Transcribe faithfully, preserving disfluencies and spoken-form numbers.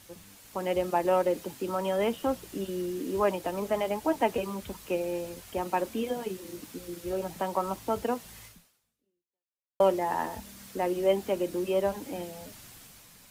poner en valor el testimonio de ellos y, y bueno, y también tener en cuenta que hay muchos que, que han partido y, y hoy no están con nosotros. La, la vivencia que tuvieron eh,